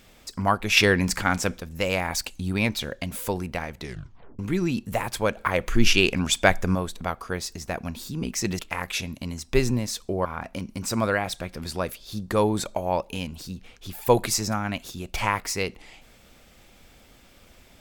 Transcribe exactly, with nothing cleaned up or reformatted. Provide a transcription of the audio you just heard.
Marcus Sheridan's concept of they ask, you answer, and fully dived in. Really, that's what I appreciate and respect the most about Chris, is that when he makes it an action in his business or uh, in, in some other aspect of his life, he goes all in. He he focuses on it. He attacks it.